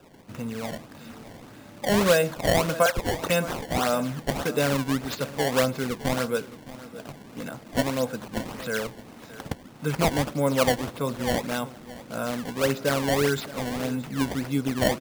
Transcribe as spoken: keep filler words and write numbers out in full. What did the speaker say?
continue on. Anyway, on the five tenth, um, I'll sit down and do just a full run through the corner, but, you know, I don't know if it's necessary. There's not much more than what I just told you right now. Um, it lays down layers and then uses U V light